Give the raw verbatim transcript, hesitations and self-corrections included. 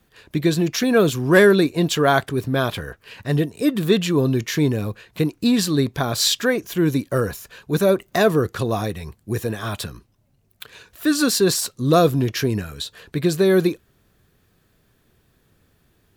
because neutrinos rarely interact with matter, and an individual neutrino can easily pass straight through the Earth without ever colliding with an atom. Physicists love neutrinos because they are the